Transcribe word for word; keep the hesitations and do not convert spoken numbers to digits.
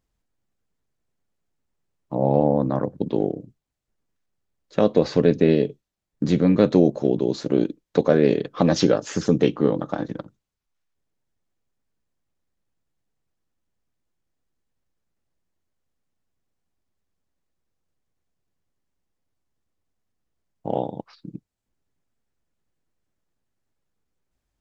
ああ、なるほど。じゃあ、あとはそれで自分がどう行動するとかで話が進んでいくような感じなの。ああ、